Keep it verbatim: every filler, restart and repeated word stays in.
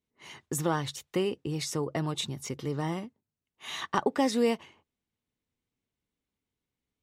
zvlášť ty, jež jsou emočně citlivé, a ukazuje,